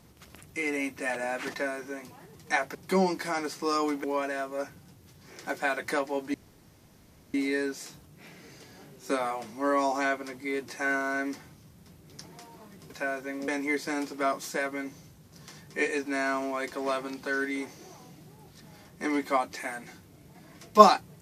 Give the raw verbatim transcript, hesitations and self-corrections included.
It ain't that advertising. App going kind of slow, whatever. I've had a couple of beers, so we're all having a good time. Advertising. Been here since about seven. It is now like eleven thirty, and we caught ten. But